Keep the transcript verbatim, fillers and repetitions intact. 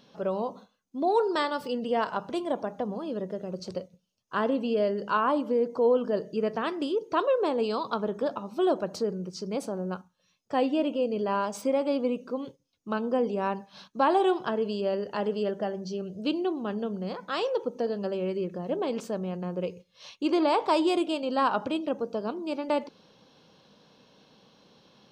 அப்புறம் Moon man of India அப்படிங்கிற பட்டமும் இவருக்கு கிடச்சிது. அறிவியல், ஆய்வு, கோள்கள் இதை தாண்டி தமிழ் மேலேயும் அவருக்கு அவ்வளோ பற்று இருந்துச்சுன்னே சொல்லலாம். கையருகே நிலா, சிறகை விரிக்கும் மங்கள்யான், வளரும் அறிவியல், அறிவியல் களஞ்சியம், விண்ணும் மண்ணும்னு ஐந்து புத்தகங்களை எழுதியிருக்காரு மயில்சாமி அண்ணாதுரை. இதில் கையருகே நிலா அப்படின்ற புத்தகம் இரண்டாயிரத்தி